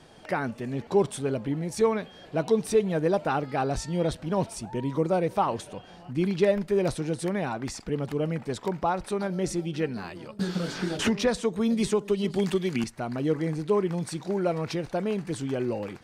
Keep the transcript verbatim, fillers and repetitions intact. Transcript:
Nel corso della premiazione la consegna della targa alla signora Spinozzi per ricordare Fausto, dirigente dell'associazione Avis, prematuramente scomparso nel mese di gennaio. Successo quindi sotto ogni punto di vista, ma gli organizzatori non si cullano certamente sugli allori.